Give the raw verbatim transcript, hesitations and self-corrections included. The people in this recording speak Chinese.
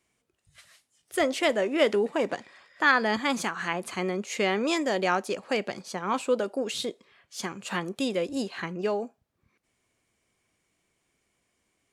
正确的阅读绘本，大人和小孩才能全面的了解绘本想要说的故事，想传递的意涵哟。